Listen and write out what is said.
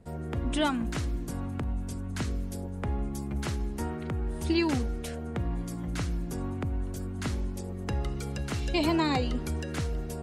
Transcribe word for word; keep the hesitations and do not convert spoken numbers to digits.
drum, flute, shehnai,